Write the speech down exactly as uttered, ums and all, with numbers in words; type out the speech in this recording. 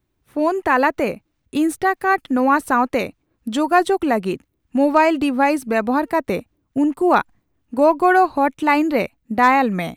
Phone ᱛᱟᱞᱟᱛᱮ Instakart ᱱᱚᱣᱟ ᱥᱟᱣᱛᱮ ᱡᱳᱜᱟᱡᱳᱜᱽ ᱞᱟᱹᱜᱤᱫ ᱢᱳᱵᱟᱭᱤᱞ ᱰᱤᱵᱷᱟᱭᱤᱥ ᱵᱮᱣᱦᱟᱨ ᱠᱟᱛᱮ ᱩᱱᱠᱩᱣᱟᱜ ᱜᱚᱜᱚᱲᱚ ᱦᱚᱴᱞᱟᱭᱤᱱ ᱨᱮ ᱰᱟᱭᱟᱞ ᱢᱮ ᱾